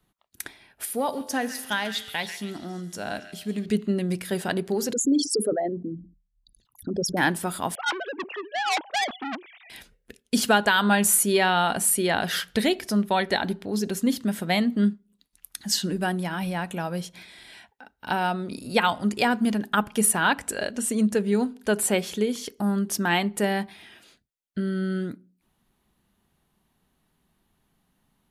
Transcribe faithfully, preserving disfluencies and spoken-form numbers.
vorurteilsfrei sprechen und äh, ich würde bitten, den Begriff Adipose das nicht zu verwenden. Und dass wir einfach auf... Ich war damals sehr, sehr strikt und wollte Adipose das nicht mehr verwenden. Das ist schon über ein Jahr her, glaube ich. Ähm, ja, und er hat mir dann abgesagt, das Interview tatsächlich, und meinte, mh,